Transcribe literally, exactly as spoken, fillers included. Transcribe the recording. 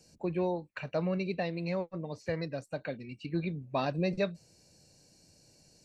को जो खत्म होने की टाइमिंग है वो नौ से हमें दस तक कर देनी चाहिए, क्योंकि बाद में जब